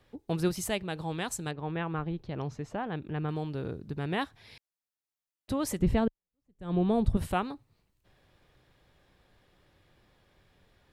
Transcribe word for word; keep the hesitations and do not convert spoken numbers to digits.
On faisait aussi ça avec ma grand-mère. C'est ma grand-mère Marie qui a lancé ça, la, la maman de, de ma mère. C'était faire des... C'était un moment entre femmes.